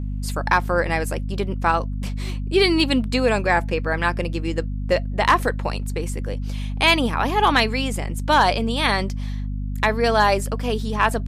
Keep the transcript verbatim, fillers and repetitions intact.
for effort, and I was like, you didn't file, you didn't even do it on graph paper. I'm not going to give you the, the, the effort points, basically. Anyhow, I had all my reasons, but in the end, I realized, okay, he has a